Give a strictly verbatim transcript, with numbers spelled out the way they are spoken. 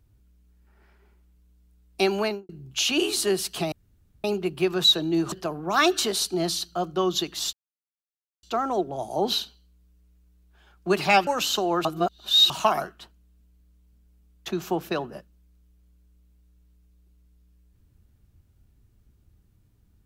And when Jesus came to give us a new, the righteousness of those external laws would have more source of the heart to fulfill it.